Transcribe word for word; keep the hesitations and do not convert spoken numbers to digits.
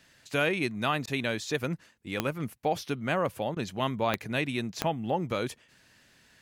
Day in nineteen oh seven, the eleventh Boston Marathon is won by Canadian Tom Longboat.